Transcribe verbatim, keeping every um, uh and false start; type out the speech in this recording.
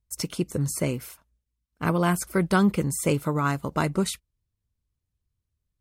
to keep them safe. I will ask for Duncan's safe arrival by bush